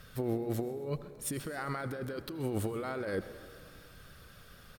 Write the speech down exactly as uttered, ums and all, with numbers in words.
vovovowo si ƒe amadede to vovo la le